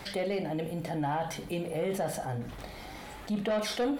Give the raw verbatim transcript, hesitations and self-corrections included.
Stelle in einem Internat im Elsass an. Gib dort Stunden